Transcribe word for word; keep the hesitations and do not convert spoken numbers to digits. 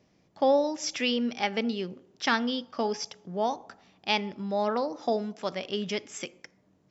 Coldstream Avenue Changi Coast Walk and Moral Home for The Aged Sick